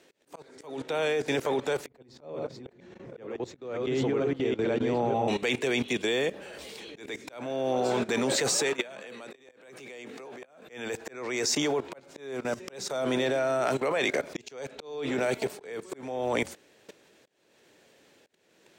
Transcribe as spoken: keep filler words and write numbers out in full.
Facultades, tiene facultades fiscalizadoras. Y a propósito de aquello, que del año veinte veintitrés detectamos denuncias serias en materia de prácticas impropias en el estero Riecillo por parte de una empresa minera Anglo American. Dicho esto, y una vez que fuimos